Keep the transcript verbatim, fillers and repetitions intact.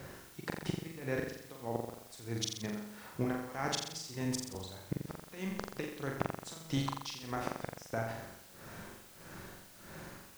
I cantieri dell'eredito nuovo Palazzo del Cinema, una voragine silenziosa. Nel frattempo, dentro il palazzo antico Cinema Festa,